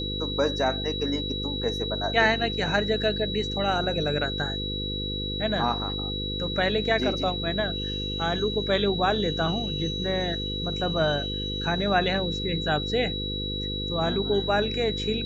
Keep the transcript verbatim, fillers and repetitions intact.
तो बस जानने के लिए कि तुम कैसे बनाते क्या है ना कि हर जगह का डिश थोड़ा अलग अलग रहता है है ना। हाँ हाँ हाँ। तो पहले क्या करता हूँ मैं ना, आलू को पहले उबाल लेता हूँ, जितने मतलब खाने वाले हैं उसके हिसाब से। तो आलू को उबाल के छील